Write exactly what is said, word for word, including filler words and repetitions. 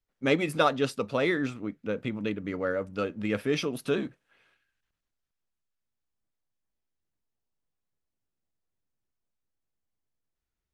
maybe it's not just the players we, that people need to be aware of, the, the officials too.